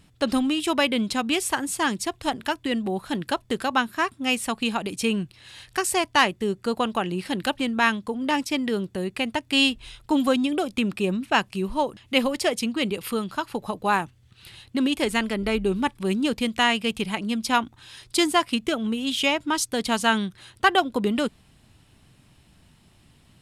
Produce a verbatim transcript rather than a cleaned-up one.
Tổng thống Mỹ Joe Biden cho biết sẵn sàng chấp thuận các tuyên bố khẩn cấp từ các bang khác ngay sau khi họ đệ trình. Các xe tải từ cơ quan quản lý khẩn cấp liên bang cũng đang trên đường tới Kentucky cùng với những đội tìm kiếm và cứu hộ để hỗ trợ chính quyền địa phương khắc phục hậu quả. Nước Mỹ thời gian gần đây đối mặt với nhiều thiên tai gây thiệt hại nghiêm trọng. Chuyên gia khí tượng Mỹ Jeff Master cho rằng tác động của biến đổi